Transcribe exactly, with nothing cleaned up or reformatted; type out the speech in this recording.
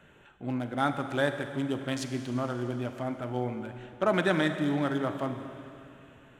un grande atleta, quindi io penso che tu non arrivi a fanta vonde, però mediamente uno arriva a fanta